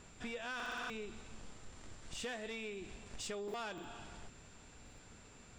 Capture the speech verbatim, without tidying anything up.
في آخر شهر شوال